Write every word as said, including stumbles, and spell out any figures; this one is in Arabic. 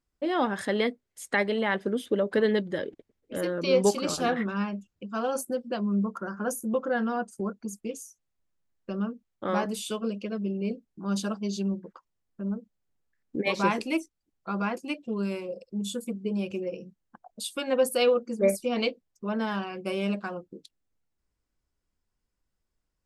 ايوه، هخليها تستعجل لي على الفلوس، ولو كده نبدأ يا آه، ستي من بكرة تشيليش ولا هم حاجة. عادي، خلاص نبدأ من بكرة. خلاص بكرة نقعد في ورك سبيس. تمام. بعد اه، الشغل كده بالليل، مش هروح الجيم بكرة. تمام. ماشي يا وابعتلك ستي. وابعتلك ونشوف الدنيا كده ايه. شوف لنا بس اي ورك سبيس ماشي. فيها نت، وانا جايه لك على طول.